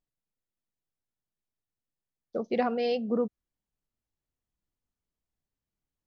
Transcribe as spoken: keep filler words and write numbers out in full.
तो फिर हमें एक ग्रुप।